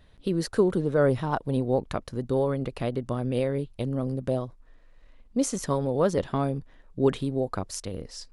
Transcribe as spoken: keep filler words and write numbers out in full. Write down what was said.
He was cool to the very heart when he walked up to the door indicated by Mary and rung the bell. Missus Helmer was at home. Would he walk upstairs?